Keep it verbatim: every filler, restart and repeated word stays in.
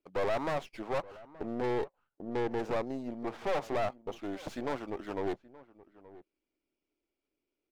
dans la masse, tu vois. Mais, mais mes amis, ils me forcent là, parce que sinon je, je n'aurais